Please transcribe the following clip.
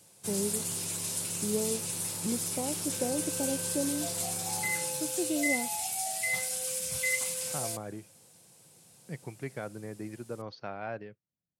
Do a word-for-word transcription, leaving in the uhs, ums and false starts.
E eu me esforço tanto, parece que eu não, não cheguei lá. Ah, Mari, é complicado, né? Dentro da nossa área,